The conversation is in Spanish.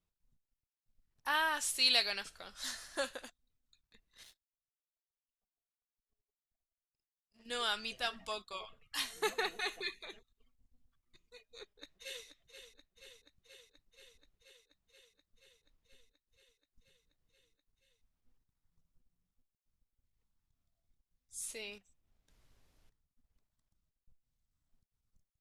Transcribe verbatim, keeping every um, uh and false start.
Ah, sí, la conozco. No, a mí tampoco. Sí.